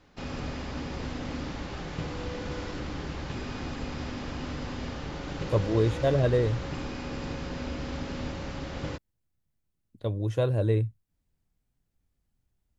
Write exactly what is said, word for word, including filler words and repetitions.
طب وشالها ليه؟ طب وشالها ليه؟